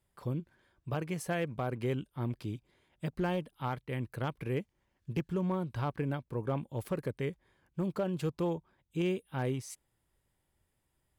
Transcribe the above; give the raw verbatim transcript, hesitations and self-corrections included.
ᱠᱷᱚᱱ ᱵᱟᱨᱜᱮᱥᱟᱭ ᱵᱟᱨᱜᱮᱞ ᱟᱢᱠᱤ ᱮᱯᱞᱟᱭᱮᱰ ᱟᱨᱴ ᱮᱱᱰ ᱠᱨᱟᱯᱷᱴ ᱨᱮ ᱰᱤᱯᱞᱳᱢᱟ ᱫᱷᱟᱯ ᱨᱮᱱᱟᱜ ᱯᱨᱳᱜᱨᱟᱢ ᱚᱯᱷᱟᱨ ᱠᱟᱛᱮ ᱱᱚᱝᱠᱟᱱ ᱡᱷᱚᱛᱚ ᱮ ᱟᱭ